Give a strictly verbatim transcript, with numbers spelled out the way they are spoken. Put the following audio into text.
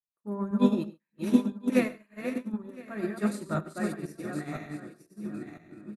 こうに行って、で、もうやっぱり女子ばっかりですよね。